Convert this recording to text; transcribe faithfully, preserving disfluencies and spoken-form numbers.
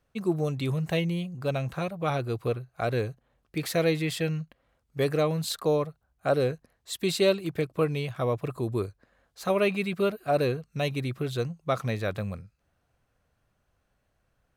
गुबुन दिहुनथायनि गोनांथार बाहागोफोर आरो पिक्साराइजेशन, बेकग्राउन्ड स्क'र आरो स्पेशियेल इफेक्टफोरनि हाबाफोरखौबो सावरायगिरिफोर आरो नायगिरिफोरजों बाख्नायजादोंमोन।